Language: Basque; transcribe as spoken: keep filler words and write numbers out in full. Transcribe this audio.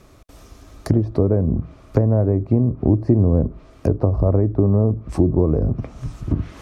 Kristoren penarekin utzi nuen, eta jarraitu nuen futbolean.